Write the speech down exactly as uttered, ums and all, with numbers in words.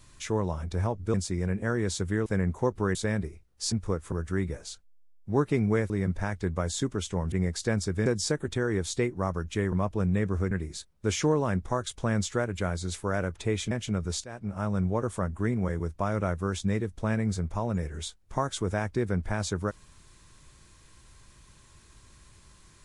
shoreline to help build in an area severe and incorporate Sandy, input for Rodriguez. Working with the impacted by superstorms being extensive in Secretary of State Robert J. Upland Neighborhood Entities, the Shoreline Parks Plan strategizes for adaptation of the Staten Island waterfront greenway with biodiverse native plantings and pollinators, parks with active and passive